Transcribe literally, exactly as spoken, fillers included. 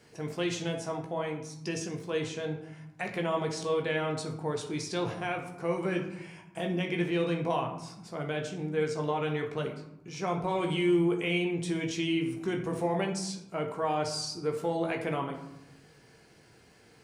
Inflation at some point, disinflation, economic slowdowns. Of course, we still have COVID and negative yielding bonds. So I imagine there's a lot on your plate. Jean-Paul, you aim to achieve good performance across the full economic